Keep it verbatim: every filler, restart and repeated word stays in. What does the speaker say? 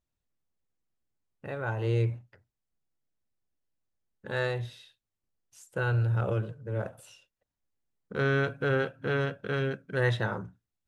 عيب عليك. ماشي، استنى هقولك دلوقتي. م- م- م- م. ماشي يا عم.